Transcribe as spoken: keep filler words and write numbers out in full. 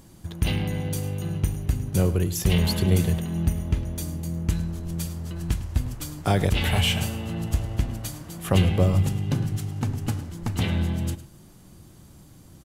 Nobody seems to need it. I get pressure from above.